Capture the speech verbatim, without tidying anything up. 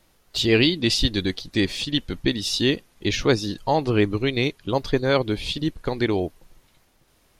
Thierry décide de quitter Philippe Pélissier et choisit André Brunet, l'entraîneur de Philippe Candeloro.